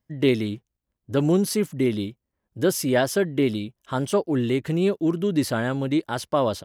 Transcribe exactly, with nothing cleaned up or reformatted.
Daily, the Munsif daily, the सियासत daily हांचो उल्लेखनीय उर्दू दिसाळ्यां मदीं आस्पाव आसा.